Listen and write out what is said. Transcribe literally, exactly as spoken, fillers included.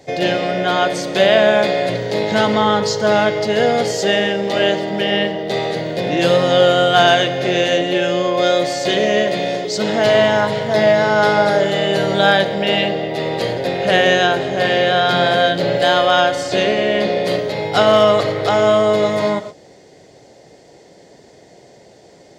Do not spare, come on, start to sing with me. You'll like it, you will see. So hey, hey, you like me. Hey, hey, now I see. Oh, oh.